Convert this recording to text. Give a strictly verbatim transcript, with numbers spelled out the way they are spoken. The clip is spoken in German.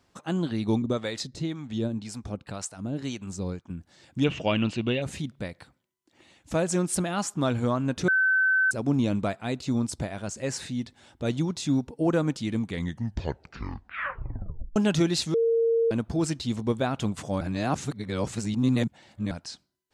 Anregungen, über welche Themen wir in diesem Podcast einmal reden sollten. Wir freuen uns über Ihr Feedback. Falls Sie uns zum ersten Mal hören, natürlich abonnieren bei iTunes, per R S S-Feed, bei YouTube oder mit jedem gängigen Podcast. Und natürlich würde eine positive Bewertung freuen, nervig für Sie nehmen hat.